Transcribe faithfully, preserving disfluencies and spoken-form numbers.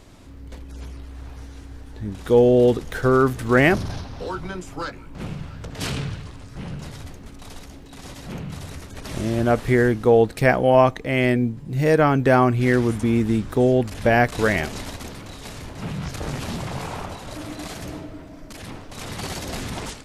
Gold curved ramp. Ordnance ready. And up here, gold catwalk, and head on down here would be the gold back ramp.